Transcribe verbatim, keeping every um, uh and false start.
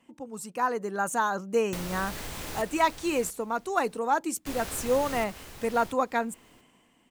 gruppo musicale della Sardegna eh, ti ha chiesto: ma tu hai trovato ispirazione per la tua canzone